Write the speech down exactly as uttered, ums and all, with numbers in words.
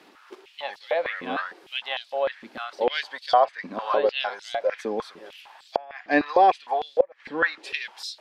Yeah, forever, you know. But yeah, always be casting. Always be casting. Oh, that is, that's awesome. Yeah. Uh, and last of all, what are three tips